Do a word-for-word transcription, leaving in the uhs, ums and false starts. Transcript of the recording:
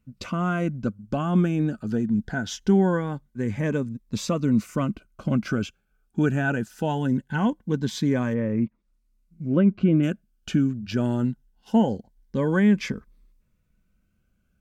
tied the bombing of Aden Pastora, the head of the Southern Front Contras, who had had a falling out with the C I A, linking it to John Hull, the rancher.